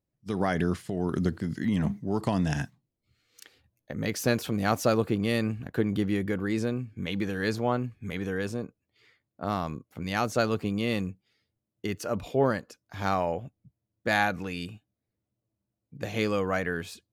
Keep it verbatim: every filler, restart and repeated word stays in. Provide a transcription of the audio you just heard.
the writer for the, you know, work on that. It makes sense from the outside looking in. I couldn't give you a good reason. Maybe there is one, maybe there isn't. Um, from the outside looking in, it's abhorrent how badly the Halo writers